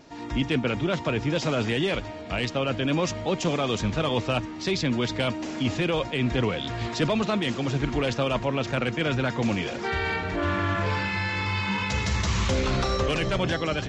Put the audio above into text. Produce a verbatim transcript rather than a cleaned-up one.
y temperaturas parecidas a las de ayer. A esta hora tenemos ocho grados en Zaragoza, seis en Huesca y cero en Teruel. Sepamos también cómo se circula a esta hora por las carreteras de la comunidad. Conectamos ya con la D G T.